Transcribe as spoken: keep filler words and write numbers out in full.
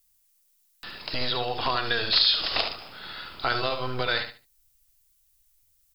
These old Hondas, I love them, but I